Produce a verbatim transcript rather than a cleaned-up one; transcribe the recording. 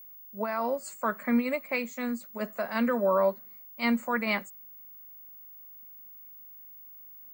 wells for communications with the underworld, and for dancing.